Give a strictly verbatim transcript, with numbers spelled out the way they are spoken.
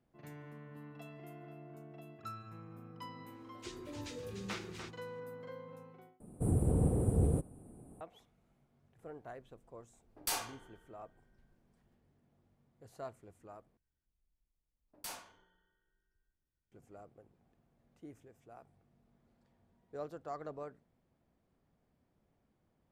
Different types, of course, D flip-flop, S R flip-flop, flip-flop and T flip-flop. We also talked about